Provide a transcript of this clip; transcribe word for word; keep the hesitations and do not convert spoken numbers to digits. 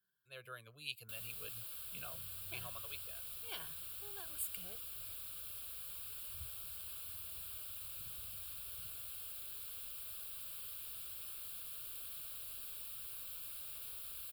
there during the week, and then he would, you know, be yeah. home on the weekend. Yeah, well, that was good.